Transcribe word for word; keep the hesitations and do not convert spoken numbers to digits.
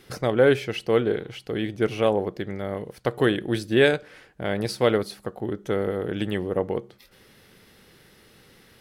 вдохновляюще, что ли, что их держало вот именно в такой узде, не сваливаться в какую-то ленивую работу.